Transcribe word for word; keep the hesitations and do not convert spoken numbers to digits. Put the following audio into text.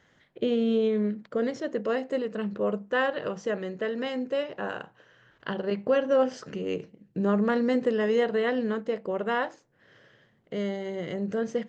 Y con eso te podés teletransportar, o sea, mentalmente a, a recuerdos que normalmente en la vida real no te acordás. Eh, entonces